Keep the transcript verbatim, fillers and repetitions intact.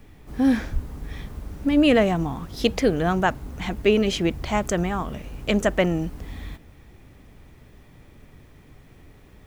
ไม่มีเลยอะหมอคิดถึงเรื่องแบบแฮปปี้ในชีวิตแทบจะไม่ออกเลยเอ็มจะเป็น